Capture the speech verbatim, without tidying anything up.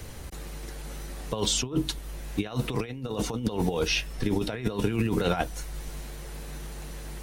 Pel sud hi ha el torrent de la Font del Boix, tributari del riu Llobregat.